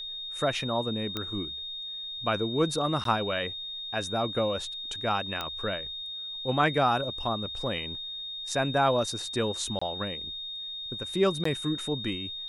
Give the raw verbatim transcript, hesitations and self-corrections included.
fresh in all the neighborhood. By the woods on the highway, as thou goest, to God now pray. O my God, upon the plain, send thou us a still small rain, that the fields may fruitful be,